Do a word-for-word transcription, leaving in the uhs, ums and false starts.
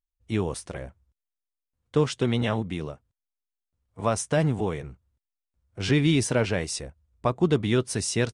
и острое. То, что меня убило. Восстань, воин. Живи и сражайся, покуда бьется сердце